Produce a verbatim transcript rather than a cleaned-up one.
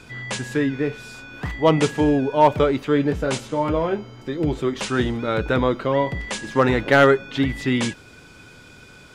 to see this wonderful R thirty-three Nissan Skyline, the also extreme uh, demo car. It's running a Garrett G T